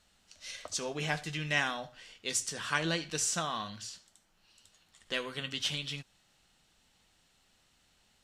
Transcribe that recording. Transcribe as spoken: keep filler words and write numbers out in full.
So what we have to do now is to highlight the songs that we're going to be changing.